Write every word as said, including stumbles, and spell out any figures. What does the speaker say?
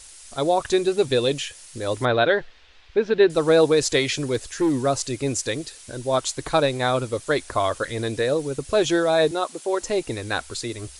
I walked into the village, mailed my letter, visited the railway station with true rustic instinct, and watched the cutting out of a freight car for Annandale with a pleasure I had not before taken in that proceeding.